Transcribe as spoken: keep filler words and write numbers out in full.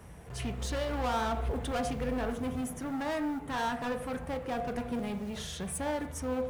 Ćwiczyła, uczyła się gry na różnych instrumentach, ale fortepian to takie najbliższe sercu.